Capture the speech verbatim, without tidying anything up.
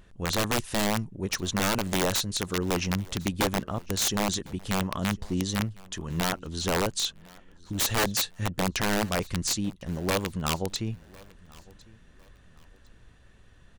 Was everything which was not of the essence of religion to be given up as soon as it became unpleasing to a knot of zealots, whose heads had been turned by conceit and the love of novelty?